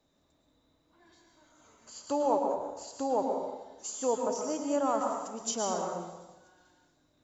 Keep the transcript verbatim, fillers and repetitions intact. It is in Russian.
стоп стоп все последний раз отвечаю